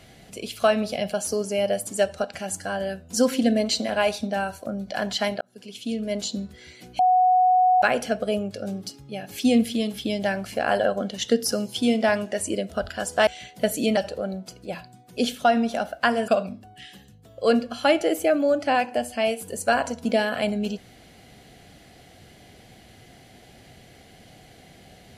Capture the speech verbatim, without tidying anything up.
Ich freue mich einfach so sehr, dass dieser Podcast gerade so viele Menschen erreichen darf und anscheinend auch wirklich vielen Menschen weiterbringt. Und ja, vielen, vielen, vielen Dank für all eure Unterstützung. Vielen Dank, dass ihr den Podcast bei, dass ihr habt. Und ja, ich freue mich auf alles kommt. Und heute ist ja Montag, das heißt, es wartet wieder eine Meditation.